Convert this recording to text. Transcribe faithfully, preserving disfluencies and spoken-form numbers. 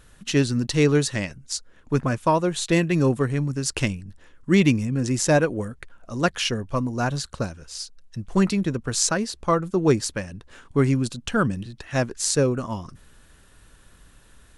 in the tailor's hands, with my father standing over him with his cane, reading him as he sat at work, a lecture upon the latus clavis, and pointing to the precise part of the waistband where he was determined to have it sewed on.